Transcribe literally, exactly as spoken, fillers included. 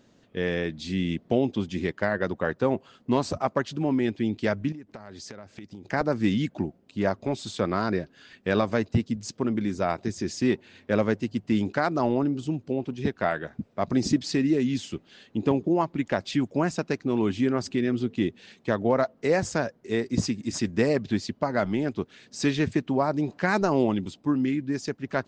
é, de pontos de recarga do cartão, nós, a partir do momento em que a bilhetagem será feita em cada veículo, que a concessionária ela vai ter que disponibilizar, a T C C, ela vai ter que ter em cada ônibus um ponto de recarga. A princípio seria isso. Então, com o aplicativo, com essa tecnologia, nós queremos o quê? Que agora essa, esse, esse débito, esse pagamento, seja efetuado em cada ônibus por meio desse aplicativo.